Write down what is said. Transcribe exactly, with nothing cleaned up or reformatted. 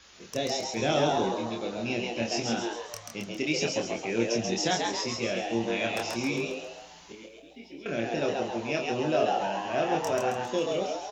está desesperado porque tiene una economía que está encima en triza porque quedó hecho un desastre, Siria después de una guerra civil. Eh, bueno, esta es la oportunidad por un lado para traerlos para nosotros,